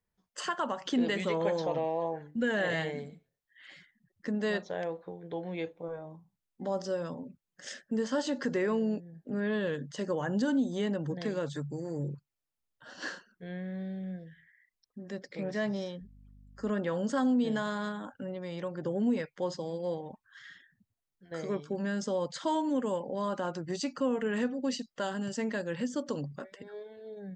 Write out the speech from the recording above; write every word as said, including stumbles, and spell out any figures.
차가 그 막힌 데서. 뮤지컬처럼. 예, 네. 예. 근데 맞아요. 그거 너무 예뻐요. 맞아요. 근데 사실 그 음, 내용을 제가 완전히 이해는 못 네. 해가지고. 음, 근데 그럴 수 굉장히 있어요. 그런 네. 영상미나 아니면 이런 게 너무 예뻐서 그걸 네. 보면서 처음으로 와, 나도 뮤지컬을 해보고 싶다 하는 생각을 했었던 것 같아요. 음,